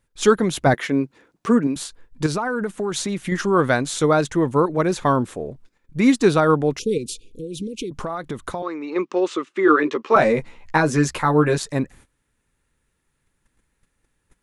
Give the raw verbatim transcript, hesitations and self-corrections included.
circumspection, prudence, desire to foresee future events so as to avert what is harmful. These desirable traits are as much a product of calling the impulse of fear into play as is cowardice and